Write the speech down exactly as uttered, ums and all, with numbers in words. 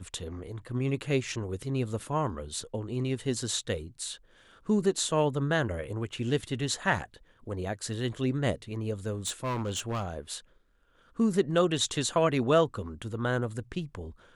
observed him in communication with any of the farmers on any of his estates, who that saw the manner in which he lifted his hat when he accidentally met any of those farmers' wives, who that noticed his hearty welcome to the man of the people